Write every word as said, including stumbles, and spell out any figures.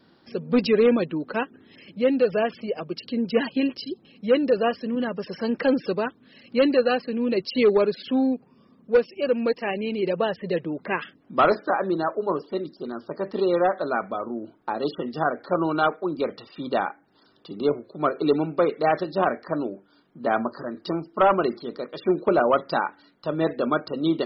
su bijire ma doka, yanda za su yi abu cikin jahilci, yanda za su nuna ba su san kansu ba, yanda za su nuna cewar su wasu irin mutane ne da ba su da doka. Barista Amina Umar Sani kenan sakatariyar yaɗa labaru a reshen jihar Kano na kungiyar Tafida. Tune hukumar ilimin bai ɗaya ta jihar Kano da makarantun firamare ke ƙarƙashin kulawarta ta mayar da martani da